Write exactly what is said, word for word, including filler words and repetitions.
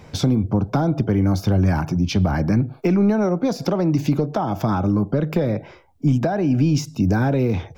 sono importanti per i nostri alleati, dice Biden, e l'Unione Europea si trova in difficoltà a farlo perché il dare i visti, dare